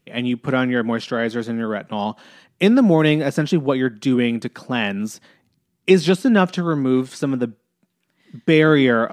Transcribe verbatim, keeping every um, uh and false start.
and you put on your moisturizers and your retinol. In the morning, essentially what you're doing to cleanse is just enough to remove some of the barrier